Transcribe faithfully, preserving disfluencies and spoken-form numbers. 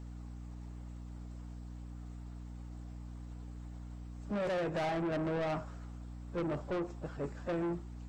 צמר הידיים לנוח בנוחות בחיקכם.